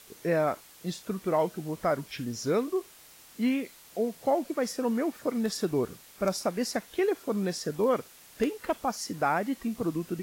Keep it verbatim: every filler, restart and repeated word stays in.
é, estrutural que eu vou estar utilizando e ou qual que vai ser o meu fornecedor, para saber se aquele fornecedor tem capacidade, tem produto de